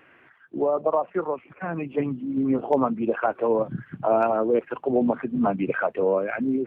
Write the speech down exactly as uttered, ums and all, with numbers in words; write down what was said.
و بەڕاستی ڕۆژەکانی جەنگی میرخۆمان بیرەخاتەوە و یەکتر قوڵ مەکردمان بیرەخاتەوە. یعنی